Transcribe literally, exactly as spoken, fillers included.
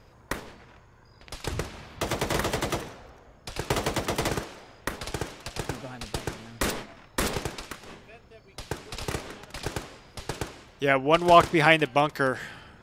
Yeah, one walked behind the bunker.